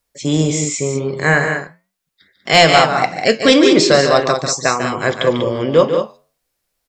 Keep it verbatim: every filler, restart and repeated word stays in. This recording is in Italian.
Sì, sì, eh. Eh, vabbè, e quindi mi sono rivolta a questa, al tuo mondo.